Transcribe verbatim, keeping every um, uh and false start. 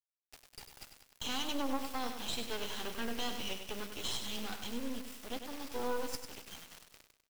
ކައިނިމަމަފާ ކަށިދޮރި ހަރުގަނޑުގައި ބެހެއްޓުމަކީ ޝައިމާ އެންމެ ފުރަތަމަ ދުވަވެސް ކުރި ކަމެއް